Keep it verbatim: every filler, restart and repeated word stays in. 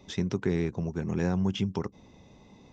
siento que como que no le dan mucha importancia.